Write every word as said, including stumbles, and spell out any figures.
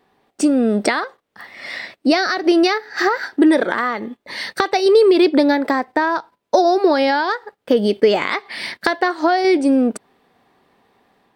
진짜? Yang artinya, hah beneran? Kata ini mirip dengan kata oh 뭐야? Kayak gitu ya. Kata 헐 진짜